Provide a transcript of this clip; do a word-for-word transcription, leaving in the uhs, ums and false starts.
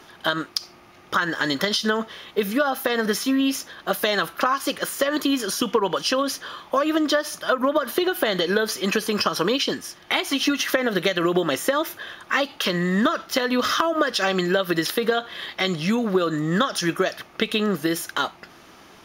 Um, pun unintentional. If you are a fan of the series, a fan of classic seventies super robot shows, or even just a robot figure fan that loves interesting transformations. As a huge fan of the Get the Robo myself, I cannot tell you how much I'm in love with this figure, and you will not regret picking this up.